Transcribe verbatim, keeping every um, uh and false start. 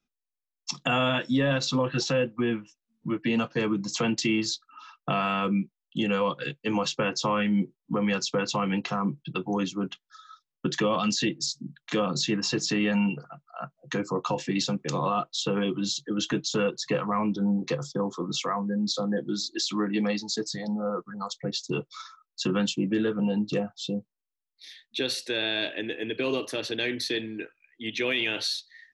Uh, yeah, so like I said, with with being up here with the twenties, um, you know, in my spare time, when we had spare time in camp, the boys would would go out and see go out and see the city and go for a coffee, something like that. So it was it was good to to get around and get a feel for the surroundings, and it was it's a really amazing city and a really nice place to to eventually be living in. Yeah, so just uh, in in the build up to us announcing you joining us,